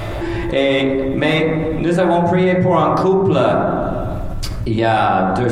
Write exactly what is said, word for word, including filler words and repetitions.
Et, mais nous avons prié pour un couple il y a deux